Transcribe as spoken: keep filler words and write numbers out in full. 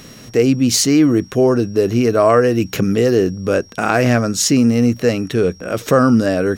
The A B C reported that he had already committed, but I haven't seen anything to affirm that or